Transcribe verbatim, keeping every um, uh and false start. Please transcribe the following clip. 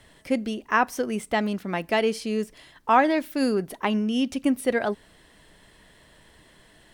Could be absolutely stemming from my gut issues. Are there foods I need to consider a